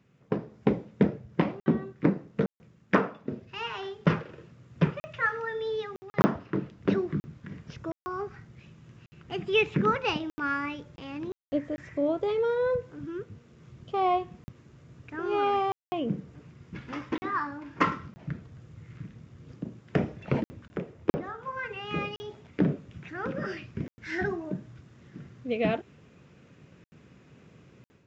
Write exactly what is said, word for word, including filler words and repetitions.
Hey, you can come with me to school. It's your school day, Mom. And it's a school day, Mom? Mm-hmm. Okay. Come on. Yay. Let's go. Come on, Annie. Come on. You got it?